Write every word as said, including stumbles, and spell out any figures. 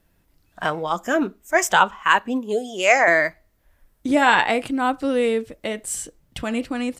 And welcome. First off, Happy New Year. Yeah, I cannot believe it's twenty twenty-three